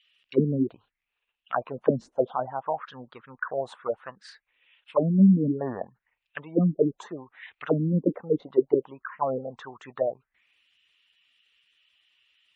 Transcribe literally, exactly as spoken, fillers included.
Be needy. I confess that I have often given cause for offence, for I am only a man, and a young boy too, but I never committed a deadly crime until today.